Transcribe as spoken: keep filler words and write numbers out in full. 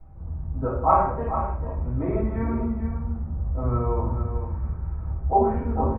the Arctic, Medium, uh, Ocean